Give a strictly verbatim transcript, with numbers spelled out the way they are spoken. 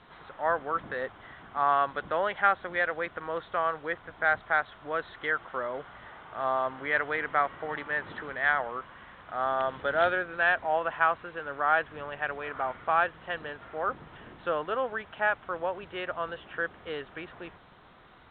are worth it. Um, but the only house that we had to wait the most on with the Fast Pass was Scarecrow. Um, we had to wait about forty minutes to an hour. Um, but other than that, all the houses and the rides we only had to wait about five to ten minutes for. So a little recap for what we did on this trip is basically